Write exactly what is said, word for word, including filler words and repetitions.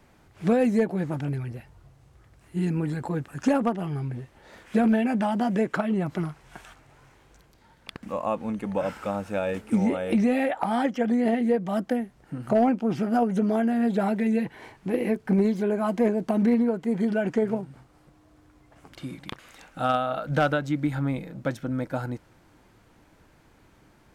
भाई ये कोई पता नहीं मुझे, ये मुझे कोई पता, क्या पता ना मुझे, जब मैंने दादा देखा ही नहीं अपना। तो आप उनके बाप कहाँ से आए, क्यों ये, आए? ये आज चली हैं ये बातें, कौन पूछता था उस जमाने में जाके ये एक कमीज लगाते थे तंबी नहीं होती थी लड़के को। ठीक ठीक। दादाजी भी हमें बचपन में कहानी